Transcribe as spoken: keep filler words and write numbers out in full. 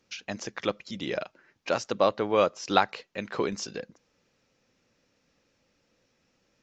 encyclopedia just about the words luck and coincidence.